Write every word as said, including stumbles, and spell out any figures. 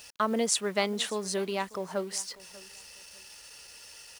Ominous, revengeful, zodiacal host.